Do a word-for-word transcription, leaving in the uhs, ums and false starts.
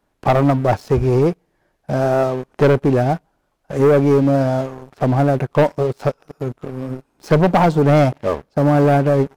පරණ බස් එකේ තෙරපිලා ඒ වගේම සමහරවිට සබ පහසු නැහැ. සමහරවිට